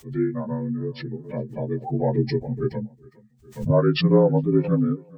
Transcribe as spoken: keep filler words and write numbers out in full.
যদি নারায়ণীরা ছিল তাদের খুব আদর যত্ন পেতাম। আর এছাড়া আমাদের এখানে